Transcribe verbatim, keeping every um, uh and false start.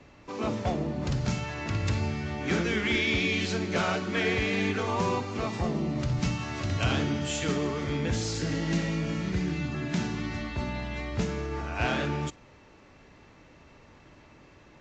Oklahoma. You're the reason God made Oklahoma. I'm sure missing you. I'm